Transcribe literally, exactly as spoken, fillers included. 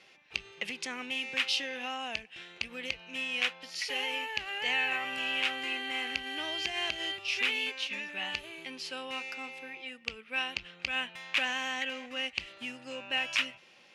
Every time he breaks your heart, you would hit me up and say that I'm the only man who knows how to treat you right. And so I comfort you, but right, right, right away you go back to